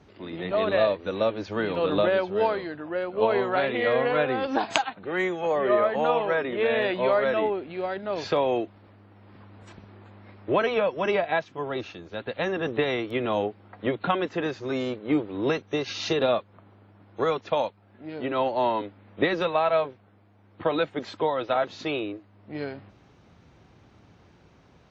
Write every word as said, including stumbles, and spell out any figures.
They, you know they that. love. The love is real. You know the, the love Red is Warrior, real. the Red Warrior already, right here. Already, Green Warrior, already, yeah, man. You already know. You already know. So, what are your what are your aspirations? At the end of the day, you know, you've come into this league, you've lit this shit up. Real talk. Yeah. You know, um, there's a lot of prolific scorers I've seen. Yeah.